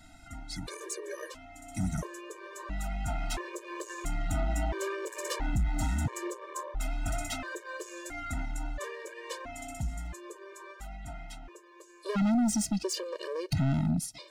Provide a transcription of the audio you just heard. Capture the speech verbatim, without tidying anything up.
Some days we are. Here we go. Yeah, my news this week is from the L A Times.